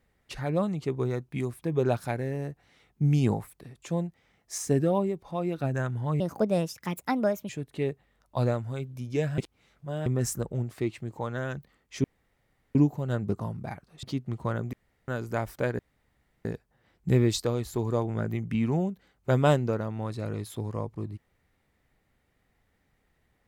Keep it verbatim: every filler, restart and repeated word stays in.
کلانی که باید بیفته بالاخره میفته، چون صدای پای قدم‌های خودش قطعاً باعث میشد که آدم‌های دیگه هم من مثل اون فکر میکنن شروع کنن به گام برداشت. کیت میکنم از دفتر نوشته های سهراب اومدیم بیرون و من دارم ماجرای سهراب رو دیگه